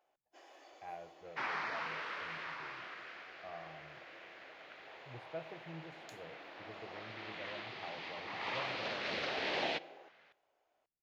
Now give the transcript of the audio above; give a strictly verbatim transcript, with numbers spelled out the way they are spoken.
as the, the Devils came to be. Um, the special teams are split because the Rangers are better on the power play.